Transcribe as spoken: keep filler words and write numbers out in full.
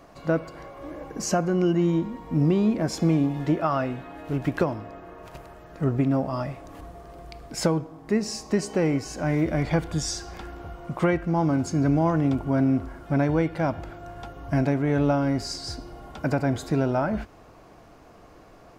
that suddenly me as me, the I, will be gone. There will be no I. So this, these days I, I have these great moments in the morning when, when I wake up and I realize that I'm still alive.